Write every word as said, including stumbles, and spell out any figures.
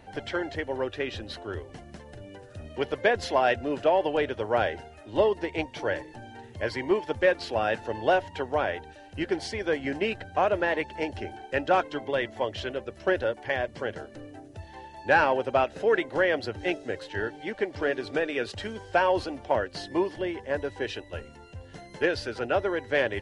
the turntable rotation screw. With the bed slide moved all the way to the right, load the ink tray. As you move the bed slide from left to right, you can see the unique automatic inking and Doctor Blade function of the Printa pad printer. Now, with about forty grams of ink mixture, you can print as many as two thousand parts smoothly and efficiently. This is another advantage